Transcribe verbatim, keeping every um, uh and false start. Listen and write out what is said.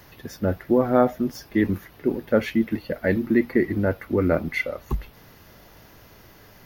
des Naturhafens geben viele unterschiedliche Einblicke in Naturlandschaft.